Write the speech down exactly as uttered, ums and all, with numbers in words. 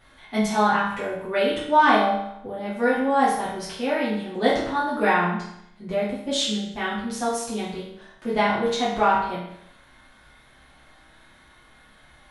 until after a great while whatever it was that was carrying him lit upon the ground, and there the fisherman found himself standing for that which had brought him.